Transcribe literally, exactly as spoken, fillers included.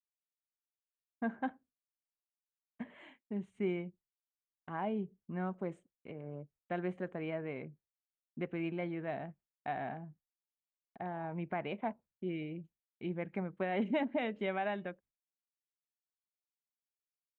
Sí. Ay, no, pues, eh, tal vez trataría de de pedirle ayuda a a mi pareja y y ver que me pueda llevar al doc